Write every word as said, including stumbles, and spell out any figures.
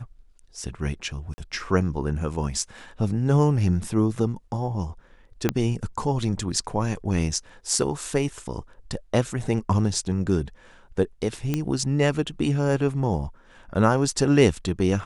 said Rachel with a tremble in her voice. "I've known him through them all, to be, according to his quiet ways, so faithful to everything honest and good, that if he was never to be heard of more, and I was to live to be a